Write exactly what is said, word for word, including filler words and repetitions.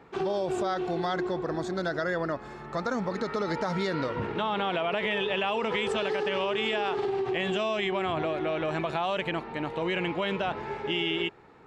Vos, Facu, Marco, promoción de la carrera, bueno, contanos un poquito todo lo que estás viendo. No, no, la verdad que el, el laburo que hizo la categoría, Enjoy y bueno, lo, lo, los embajadores que nos, que nos tuvieron en cuenta y...